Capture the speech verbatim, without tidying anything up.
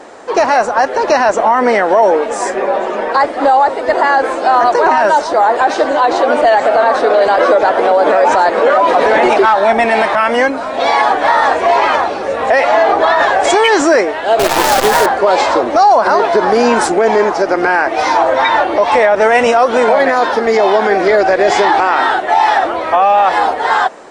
I think it has. I think it has Army and Rhodes. I no. I think it has. Uh, well, it has, I'm not sure. I, I shouldn't. I shouldn't say that because I'm actually really not sure about the military side. Are there any hot women in the commune? Hey, seriously. That is a stupid question. No, how? It demeans women to the max. Okay. Are there any ugly women? Point out to me a woman here that isn't hot. Uh.